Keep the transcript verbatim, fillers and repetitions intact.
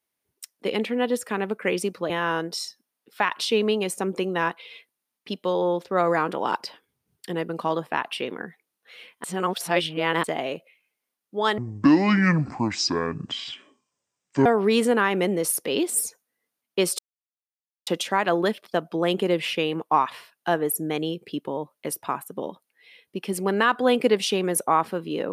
the internet is kind of a crazy place, and fat shaming is something that people throw around a lot. And I've been called a fat shamer. And I'll say one billion percent. The reason I'm in this space is to try to lift the blanket of shame off of as many people as possible. Because when that blanket of shame is off of you,